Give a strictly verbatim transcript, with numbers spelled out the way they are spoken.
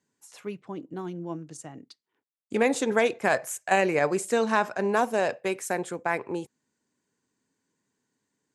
three point nine one percent. You mentioned rate cuts earlier. We still have another big central bank meeting